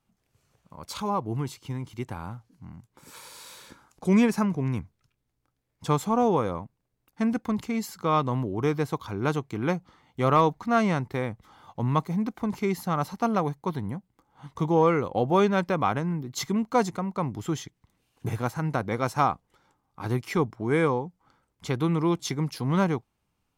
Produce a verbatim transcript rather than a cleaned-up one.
어, 차와 몸을 지키는 길이다. 음. 공일삼공님, 저 서러워요. 핸드폰 케이스가 너무 오래돼서 갈라졌길래 열아홉 큰아이한테 엄마께 핸드폰 케이스 하나 사달라고 했거든요. 그걸 어버이날 때 말했는데 지금까지 깜깜무소식. 내가 산다, 내가 사. 아들 키워 뭐해요. 제 돈으로 지금 주문하려고.